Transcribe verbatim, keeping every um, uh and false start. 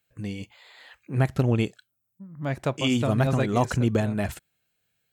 megtanulni, megtapasztalni, így van, megtanulni lakni benne,